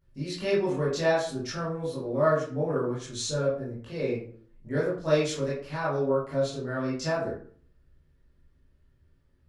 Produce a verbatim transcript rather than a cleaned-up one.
These cables were attached to the terminals of a large motor which was set up in the cave near the place where the cattle were customarily tethered.